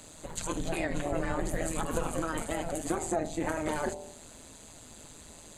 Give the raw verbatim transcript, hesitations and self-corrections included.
Just said she hung out.